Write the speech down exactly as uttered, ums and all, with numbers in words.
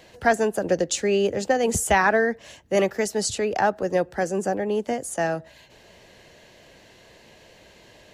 presents under the tree. There's nothing sadder than a Christmas tree up with no presents underneath it. So